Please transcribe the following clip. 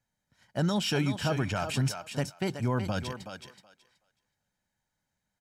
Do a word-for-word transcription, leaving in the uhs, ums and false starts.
And they'll show and you they'll coverage show you options, coverage options that fit, that your, fit budget. your budget.